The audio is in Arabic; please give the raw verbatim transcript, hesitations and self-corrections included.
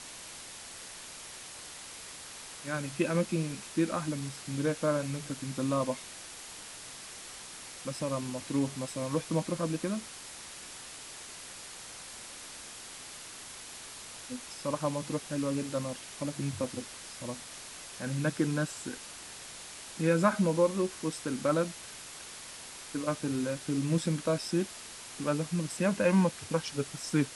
يعني في أماكن كتير أحلى من اسكندرية فعلا إن أنت تنزل لها بحر. مثلا مطروح، مثلا رحت مطروح قبل كده؟ الصراحة مطروح حلوة جدا، أرشحها لك إن أنت تروح الصراحة. يعني هناك الناس، هي زحمة برضه في وسط البلد، تبقى في ال- في الموسم بتاع الصيف تبقى زحمة، بس هي تقريبا ما بتطرحش غير في الصيف.